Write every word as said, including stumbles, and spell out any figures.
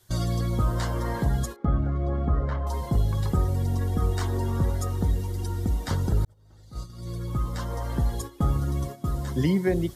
Liebe Nicole,